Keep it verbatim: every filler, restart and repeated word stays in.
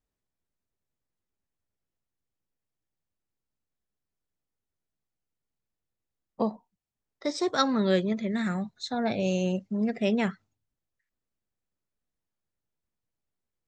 Ồ, thế sếp ông là người như thế nào? Sao lại như thế nhỉ?